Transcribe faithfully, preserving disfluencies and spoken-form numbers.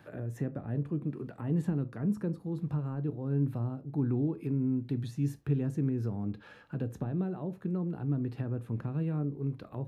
äh, sehr beeindruckend. Und eine seiner ganz, ganz großen Paraderollen war Gollot in Debussys Pelléas et Mélisande. Hat er zweimal aufgenommen, einmal mit Herbert von Karajan und auch